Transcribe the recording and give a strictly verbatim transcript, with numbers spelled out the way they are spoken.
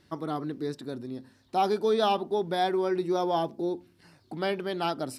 यहाँ पर आपने पेस्ट कर देनी है ताकि कोई आपको बैड वर्ड जो है वो आपको कमेंट में ना कर सके।